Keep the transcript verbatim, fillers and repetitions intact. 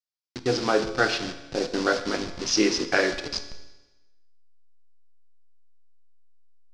Because of my depression, they've been recommending to see a psychiatrist.